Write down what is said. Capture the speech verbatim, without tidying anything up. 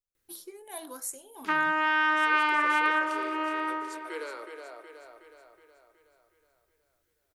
¿Tienen algo así o no? ¿Sabes qué pasó? Al principio era